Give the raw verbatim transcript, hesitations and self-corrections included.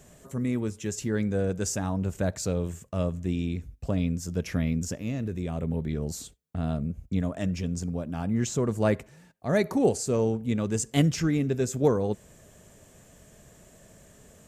For me, was just hearing the the sound effects of of the planes, the trains, and the automobiles, um, you know, engines and whatnot. And you're sort of like, all right, cool. So, you know, this entry into this world.